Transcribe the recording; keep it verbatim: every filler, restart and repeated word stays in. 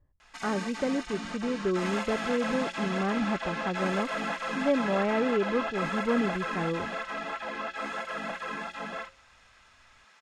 আজিকালি পৃথিৱীৰ দৈনিক বাতৰিবোৰ ইমান হতাশাজনক যে মই আৰু এইবোৰ পঢ়িব নিবিচাৰোঁ।